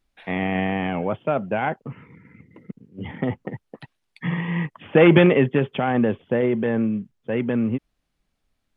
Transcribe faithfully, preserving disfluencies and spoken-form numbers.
And what's up, Doc? Saban is just trying to Saban, Saban,